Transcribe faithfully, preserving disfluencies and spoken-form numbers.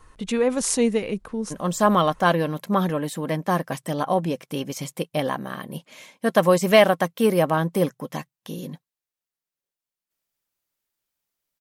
Did you ever see the equals? On samalla tarjonnut mahdollisuuden tarkastella objektiivisesti elämääni, jota voisi verrata kirjavaan tilkkutäkkiin.